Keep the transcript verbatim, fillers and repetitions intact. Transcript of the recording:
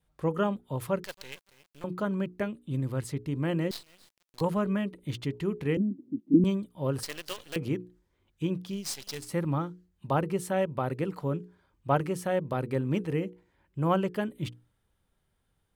programme offer ᱠᱟᱛᱮ ᱱᱚᱝᱠᱟᱱ ᱢᱤᱫᱴᱟᱝ ᱤᱭᱩᱱᱤᱵᱷᱟᱨᱥᱤᱴᱤ ᱢᱮᱱᱮᱡᱰᱼᱜᱚᱣᱚᱨᱢᱮᱱᱴ ᱤᱱᱥᱴᱤᱴᱤᱭᱩᱴ ᱨᱮ ᱤᱧᱤᱧ ᱚᱞ ᱥᱮᱞᱮᱫᱚᱜ ᱞᱟᱹᱜᱤᱫ, ᱤᱧ ᱠᱤ ᱥᱮᱪᱮᱫ ᱥᱮᱨᱢᱟ ᱵᱟᱨᱜᱮᱥᱟᱭ ᱵᱟᱨᱜᱮᱞ ᱠᱷᱚᱱ ᱵᱟᱨᱜᱮᱥᱟᱭ ᱵᱟᱨᱜᱮᱞ ᱢᱤᱫ ᱨᱮ ᱱᱚᱣᱟ ᱞᱮᱠᱟᱱ